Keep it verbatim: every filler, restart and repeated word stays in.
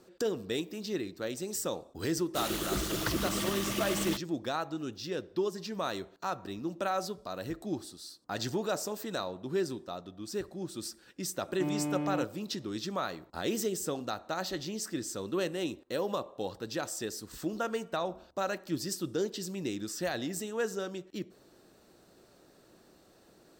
também tem direito à isenção. O resultado das solicitações vai ser divulgado no dia doze de maio, abrindo um prazo para recursos. A divulgação final do resultado dos recursos está prevista para vinte e dois de maio. A isenção da taxa de inscrição do Enem é uma porta de acesso fundamental para que os estudantes mineiros realizem o exame e